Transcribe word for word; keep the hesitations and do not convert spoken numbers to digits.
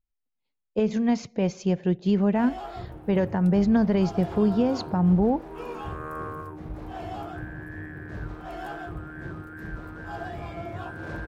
És una espècie frugívora, però també es nodreix de fulles, bambú.